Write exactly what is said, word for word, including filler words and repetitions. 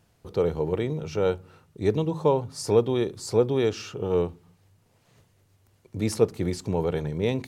o ktorej hovorím, že jednoducho sleduje, sleduješ e, výsledky výskumov verejnej mienky,